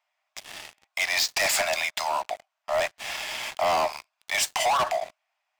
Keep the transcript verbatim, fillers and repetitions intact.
It is definitely durable, right? Um, it's portable.